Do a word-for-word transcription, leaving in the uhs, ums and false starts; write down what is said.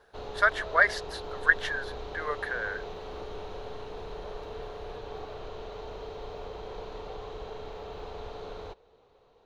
Such wastes of riches do occur.